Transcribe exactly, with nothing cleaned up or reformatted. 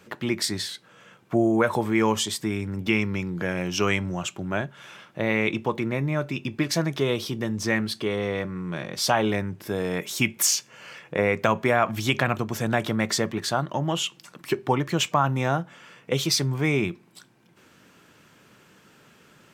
εκπλήξεις που έχω βιώσει στην gaming ζωή μου, ας πούμε. Ε, υπό την έννοια ότι υπήρξαν και hidden gems και silent hits, ε, τα οποία βγήκαν από το πουθενά και με εξέπληξαν, όμως πιο, πολύ πιο σπάνια έχει συμβεί